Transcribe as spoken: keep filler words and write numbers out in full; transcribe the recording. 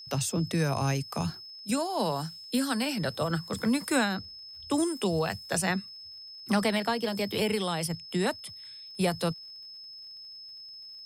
rajoittaa sun työaikaa? Joo, ihan ehdoton, koska nykyään tuntuu, että se, okei, meillä kaikilla on tietty erilaiset työt ja tot,